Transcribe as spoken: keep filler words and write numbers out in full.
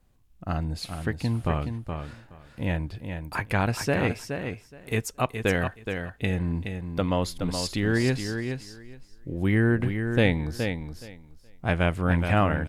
on this freaking bug. bug. And and I gotta say, I gotta say it's up it's there, up there in, in the most the mysterious, mysterious weird, weird things, things I've ever I've encountered.